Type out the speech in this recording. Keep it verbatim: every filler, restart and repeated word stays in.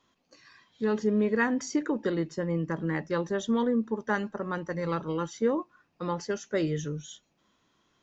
I els immigrants sí que utilitzen Internet i els és molt important per mantenir la relació amb els seus països.